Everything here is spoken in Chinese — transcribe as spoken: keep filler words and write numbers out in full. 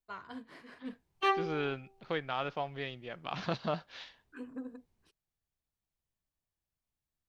啦。就是会拿的方便一点吧。